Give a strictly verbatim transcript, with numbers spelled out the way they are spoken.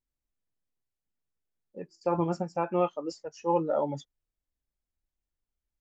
تستخدم مثلا ساعات إن هو يخلص لك شغل أو